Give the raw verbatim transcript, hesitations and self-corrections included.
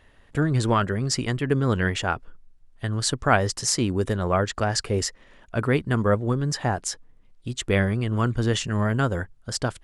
During his wanderings he entered a millinery shop, and was surprised to see within a large glass case a great number of women's hats, each bearing in one position or another a stuffed